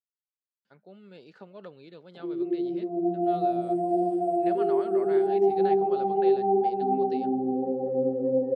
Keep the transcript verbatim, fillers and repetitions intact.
Anh cũng mỹ không có đồng ý được với nhau về vấn đề gì hết. Đâm ra là nếu mà nói rõ ràng ấy thì cái này không phải là vấn đề là mẹ nó không có tiền.